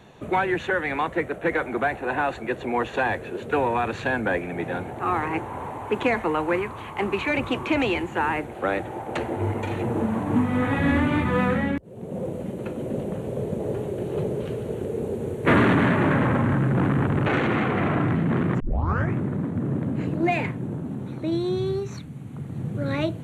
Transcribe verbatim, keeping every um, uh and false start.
While you're serving them, I'll take the pickup and go back to the house and get some more sacks. There's still a lot of sandbagging to be done. All right. Be careful, though, will you? And be sure to keep Timmy inside. Right. Flip, please. Right.